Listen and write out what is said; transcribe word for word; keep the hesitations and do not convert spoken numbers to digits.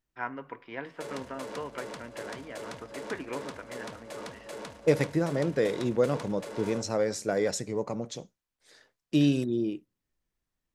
porque ya le estás preguntando todo prácticamente a la I A, ¿no? Entonces es peligroso también el ámbito de... Efectivamente, y bueno, como tú bien sabes, la I A se equivoca mucho. Y